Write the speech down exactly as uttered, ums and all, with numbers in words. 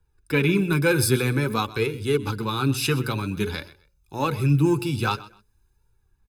کریم نگر ضلع میں واقع یہ بھگوان شیو کا مندر ہے اور ہندؤوں کی یات